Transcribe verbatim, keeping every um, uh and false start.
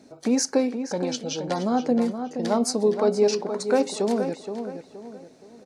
подпиской, конечно же, донатами, финансовую поддержку. Пускай все